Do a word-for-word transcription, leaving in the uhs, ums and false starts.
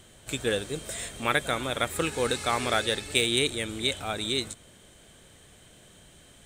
கீழே இருக்குது. மறக்காமல் ரெஃபரல் கோடு காமராஜர் கேஏஎம்ஏஆர்ஏ